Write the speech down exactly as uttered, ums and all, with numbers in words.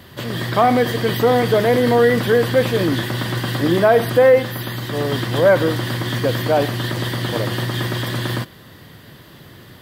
Comments and concerns on any marine transmission in the United States or wherever, you got Skype, whatever.